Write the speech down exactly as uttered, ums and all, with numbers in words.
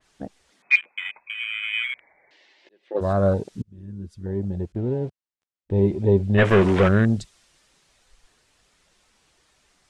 For a lot of men, it's very manipulative. They they've never learned